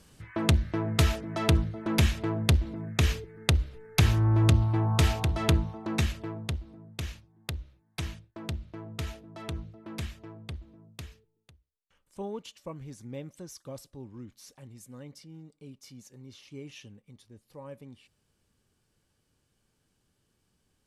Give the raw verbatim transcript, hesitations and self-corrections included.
Forged from his Memphis gospel roots and his nineteen eighties initiation into the thriving